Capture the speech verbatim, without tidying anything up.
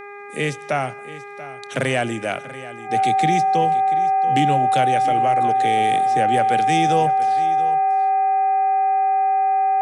esta realidad de que Cristo vino a buscar y a salvar lo que se había perdido,